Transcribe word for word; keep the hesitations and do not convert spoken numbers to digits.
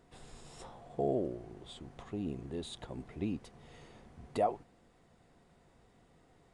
whole, supreme, this complete doubt